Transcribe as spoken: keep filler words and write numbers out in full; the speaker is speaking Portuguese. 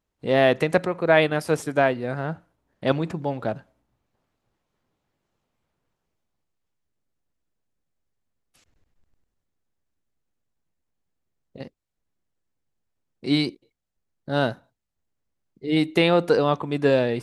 É, tenta procurar aí na sua cidade, aham. É muito bom, cara. É, E, ah, e tem outra, uma comida